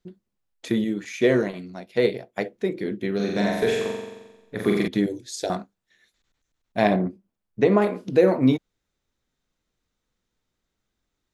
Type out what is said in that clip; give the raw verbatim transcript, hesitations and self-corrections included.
to you sharing like, hey, I think it would be really beneficial if we could do some. And they might, they don't need